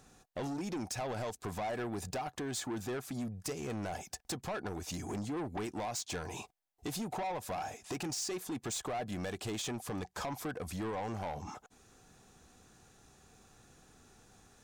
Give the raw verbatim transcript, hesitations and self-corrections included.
A leading telehealth provider with doctors who are there for you day and night to partner with you in your weight loss journey. If you qualify, they can safely prescribe you medication from the comfort of your own home.